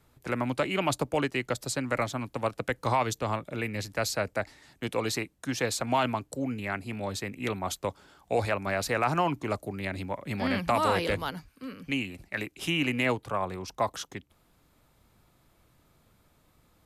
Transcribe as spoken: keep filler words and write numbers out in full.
Mutta ilmastopolitiikasta sen verran sanottava, että Pekka Haavistohan linjasi tässä, että nyt olisi kyseessä maailman kunnianhimoisin ilmasto-ohjelma, ja siellähän on kyllä kunnianhimoinen mm, tavoite. Maailman. Mm. Niin, eli hiilineutraalius kaksikymmentä